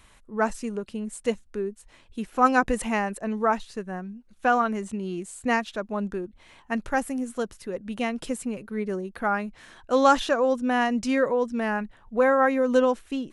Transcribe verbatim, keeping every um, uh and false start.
rusty-looking, stiff boots. He flung up his hands and rushed to them, fell on his knees, snatched up one boot, and pressing his lips to it, began kissing it greedily, crying, "Elisha, old man, dear old man, where are your little feet?"